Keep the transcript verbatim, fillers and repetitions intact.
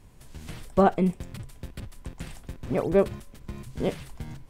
button. There we go. Yep.